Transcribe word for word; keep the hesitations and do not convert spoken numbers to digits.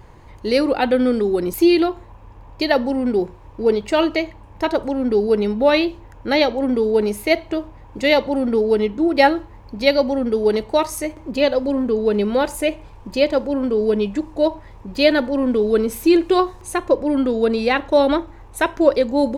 lewru adana ndu woni siilo, ɗiɗa ɓuru ndu woni colte, tata ɓuru ndu woni mboyi, naya ɓuru ndu woni setto, joya ɓuru ndu woni duuƴal, jeega ɓuru ndu woni korse, jeeɗa ɓuru ndu woni morse, jeeta ɓuru ndu woni jukko, jeena ɓuru ndu woni silto, sappo ɓuru ndu woni yarkoma, sappo e goo